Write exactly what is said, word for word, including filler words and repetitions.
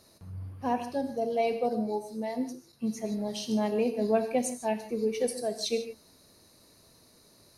Part of the labour movement internationally, the Workers' Party wishes to achieve